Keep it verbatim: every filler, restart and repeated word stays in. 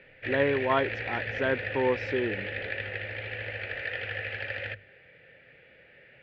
Lay white at Z four soon.